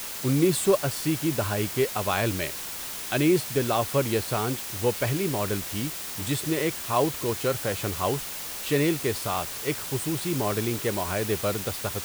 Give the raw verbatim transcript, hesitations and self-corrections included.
उन्नीस सौ अस्सी की दहाई के अवाइल में अनीस de la Feuillessange वो पहली मॉडल थी जिसने एक हाउट कोचर फैशन हाउस शनेल के साथ एक खुसूसी मॉडलिंग के मुआहदे पर दस्तखत